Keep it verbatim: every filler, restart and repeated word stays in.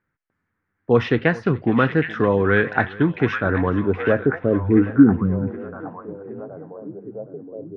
با شکست حکومت تراوره اکنون کشور مالی به صورت چند حزبی اداره میشود.